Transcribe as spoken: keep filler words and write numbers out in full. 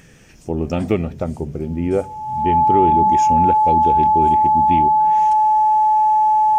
Por lo tanto, no están comprendidas dentro de lo que son las pautas del Poder Ejecutivo.